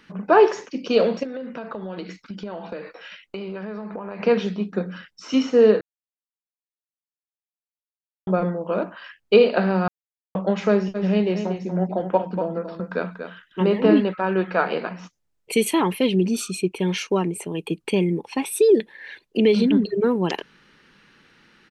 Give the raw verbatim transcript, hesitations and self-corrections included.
On peut pas expliquer, on ne sait même pas comment l'expliquer en fait. Et raison pour laquelle je dis que si c'est un amoureux et euh, on choisirait les sentiments qu'on porte dans notre cœur. Ah bah Mais tel oui, n'est pas le cas, hélas. c'est ça. En fait, je me dis si c'était un choix, mais ça aurait été tellement facile. Imaginons Mhm. demain, voilà,